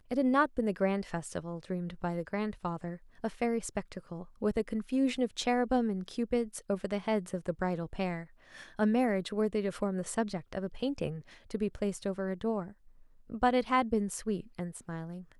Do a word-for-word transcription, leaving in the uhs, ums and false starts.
It had not been the grand festival dreamed by the grandfather, a fairy spectacle, with a confusion of cherubim and cupids over the heads of the bridal pair, a marriage worthy to form the subject of a painting to be placed over a door. But it had been sweet and smiling.